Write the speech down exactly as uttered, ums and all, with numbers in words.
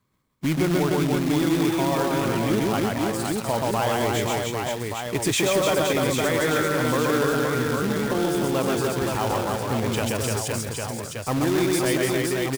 We've been working really hard on a new podcast called Violation. It's a show about a famous writer, murderer, and the levels of power in the justice system. I'm really excited